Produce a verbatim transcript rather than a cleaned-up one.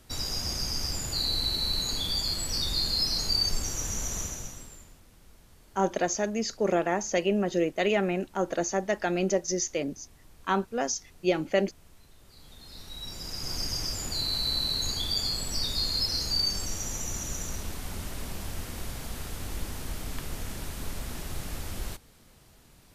El traçat discorrerà seguint majoritàriament el traçat de camins existents, amples i amb ferms.